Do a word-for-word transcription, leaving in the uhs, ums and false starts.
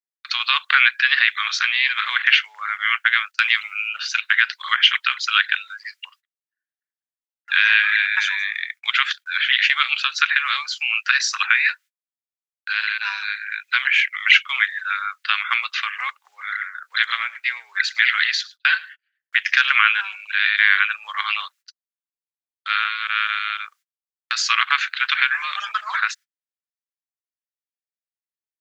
كنت متوقع ان التاني هيبقى مثلا ايه بقى وحش وبيعمل حاجة من التانية من نفس الحاجة تبقى وحشة وبتاع، بس لا كان لذيذ برضه. آه وشفت في في بقى مسلسل حلو قوي اسمه منتهي الصلاحية. آه ده مش مش كوميدي، ده بتاع محمد فراج وهبة مجدي وياسمين رئيس وبتاع، بيتكلم عن عن المراهنات. آه الصراحة فكرته حلوة.